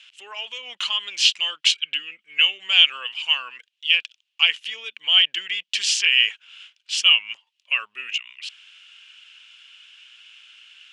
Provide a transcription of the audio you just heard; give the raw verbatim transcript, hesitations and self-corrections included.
For although common snarks do no manner of harm, yet I feel it my duty to say, some are boojums.